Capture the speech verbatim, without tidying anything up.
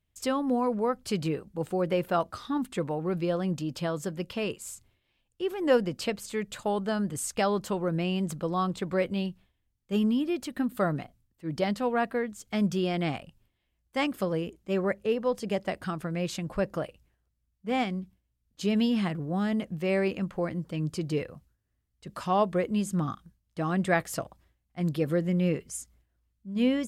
Still more work to do before they felt comfortable revealing details of the case. Even though the tipster told them the skeletal remains belonged to Brittany, they needed to confirm it through dental records and D N A. Thankfully, they were able to get that confirmation quickly. Then, Jimmy had one very important thing to do, to call Brittany's mom, Dawn Drexel, and give her the news. News